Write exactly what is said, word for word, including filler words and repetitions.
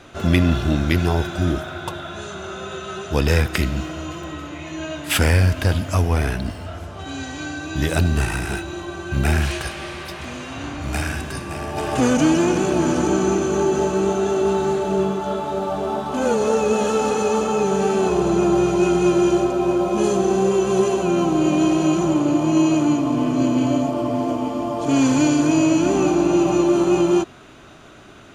منه من عقوق، ولكن فات الأوان لأنها ماتت ماتت